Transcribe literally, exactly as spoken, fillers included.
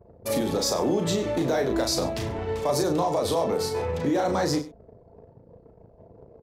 Desafios da saúde e da educação. Fazer novas obras, criar mais